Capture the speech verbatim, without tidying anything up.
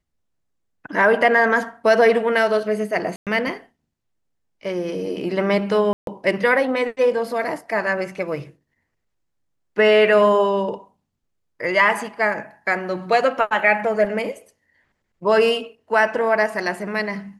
Ahorita nada más puedo ir una o dos veces a la semana eh, y le meto entre hora y media y dos horas cada vez que voy. Pero ya así ca- cuando puedo pagar todo el mes, voy cuatro horas a la semana.